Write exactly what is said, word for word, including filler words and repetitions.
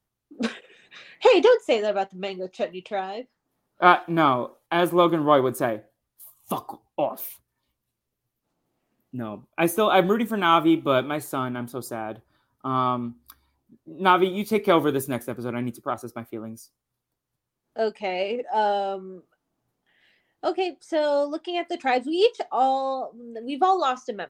Hey, don't say that about the Mango Chutney Tribe. Uh, no. As Logan Roy would say, fuck off. No. I still, I'm rooting for Na'vi, but my son, I'm so sad. Um, Na'vi, you take over this next episode. I need to process my feelings. Okay. Um, okay, so looking at the tribes, we each all, we've all lost a member.